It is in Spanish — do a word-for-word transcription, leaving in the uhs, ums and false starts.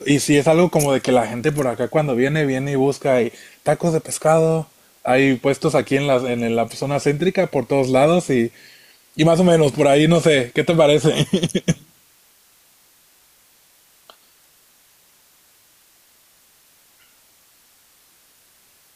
Y sí, es algo como de que la gente por acá cuando viene, viene y busca hay tacos de pescado, hay puestos aquí en la, en la zona céntrica por todos lados y, y más o menos por ahí, no sé, ¿qué te parece?